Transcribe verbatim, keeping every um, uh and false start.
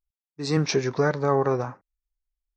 Bizim çocuklar da orada.